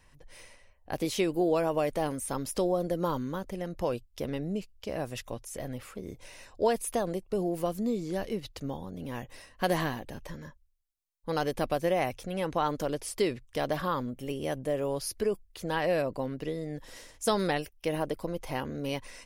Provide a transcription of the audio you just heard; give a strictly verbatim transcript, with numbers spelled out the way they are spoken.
Att i tjugo år ha varit ensamstående mamma till en pojke med mycket överskottsenergi och ett ständigt behov av nya utmaningar hade härdat henne. Hon hade tappat räkningen på antalet stukade handleder och spruckna ögonbryn som Melker hade kommit hem med